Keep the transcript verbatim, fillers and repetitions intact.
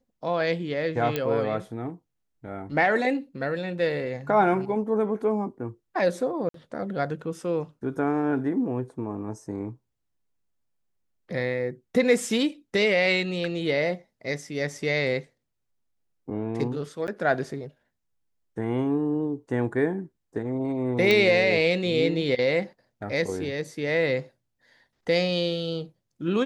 Já foi, eu O-R-E-G-O-N. acho, não? É. Maryland? Maryland é. Caramba, como tu lembra tão rápido? Ah, eu sou. Tá ligado que eu sou. Tu tá de muito, mano, assim. É, Tennessee, T-E-N-N-E-S-S-E-E. Tem- Eu Hum, sou letrado esse aqui. tem. Tem o quê? Tem. Já foi. T-E-N-N-E-S-S-E-E. Tem